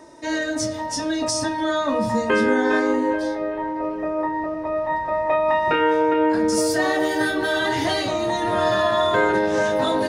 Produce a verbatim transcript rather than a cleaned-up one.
To make some wrong things right, I decided I'm not hanging around on the